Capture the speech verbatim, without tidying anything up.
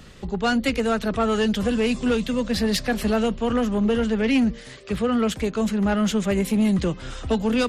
El ocupante quedó atrapado dentro del vehículo y tuvo que ser excarcelado por los bomberos de Verín, que fueron los que confirmaron su fallecimiento. Ocurrió